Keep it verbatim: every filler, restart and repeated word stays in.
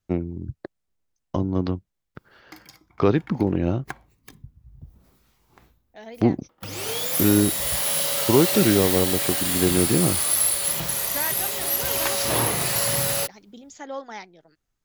Hmm, anladım. Garip bir konu ya. Bu Öyle. e, Freud da rüyalarla çok ilgileniyor değil mi? Zaten onlar daha şey, hani bilimsel olmayan yorum.